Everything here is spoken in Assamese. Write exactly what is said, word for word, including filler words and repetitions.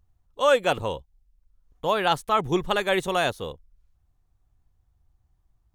ঐ গাধ। তই ৰাস্তাৰ ভুল ফালে গাড়ী চলাই আছ।